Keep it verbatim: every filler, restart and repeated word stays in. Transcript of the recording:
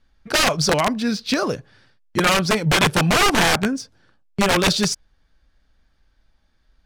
up. So I'm just chilling. You know what I'm saying? But if a move happens, you know, let's just